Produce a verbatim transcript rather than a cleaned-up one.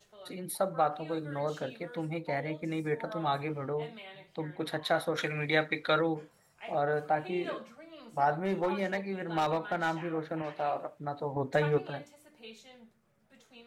तो इन सब बातों को इग्नोर करके तुम्हें कह रहे हैं कि नहीं बेटा तुम आगे बढ़ो, तुम कुछ अच्छा सोशल मीडिया पे करो, और ताकि बाद में वही है ना कि फिर माँ बाप का नाम भी रोशन होता है और अपना तो होता ही होता है।